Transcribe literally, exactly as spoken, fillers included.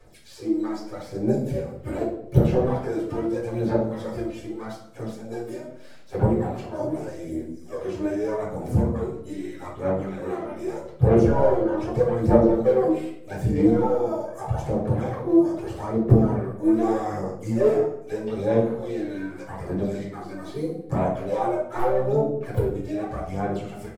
sin más trascendencia, pero hay personas que después de tener esa conversación sin más trascendencia se ponen manos a la obra y lo que es una idea la conforman y la plasman en una realidad. Por eso el consorcio provincial de bomberos decidió apostar por algo, apostar por una idea dentro de algo y en el departamento de I más D más I para crear algo que permitiera paliar esos efectos.